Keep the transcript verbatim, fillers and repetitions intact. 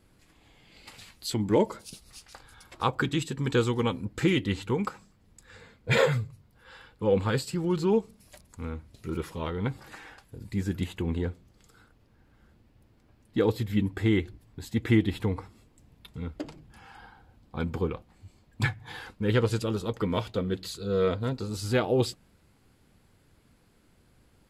zum Block, abgedichtet mit der sogenannten P-Dichtung. Warum heißt die wohl so? Ja, blöde Frage, ne? Also diese Dichtung hier, die aussieht wie ein P, das ist die P-Dichtung. Ja. Ein Brüller. Ne, ich habe das jetzt alles abgemacht, damit äh, ne, das ist sehr aus.